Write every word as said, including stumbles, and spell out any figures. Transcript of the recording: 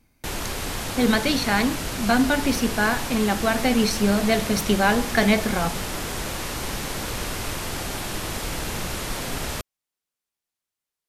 El mateix any van participar en la quarta edició del festival Canet Rock.